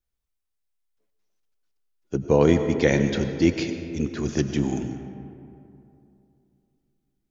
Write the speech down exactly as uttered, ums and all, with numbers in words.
The boy began to dig into the dew.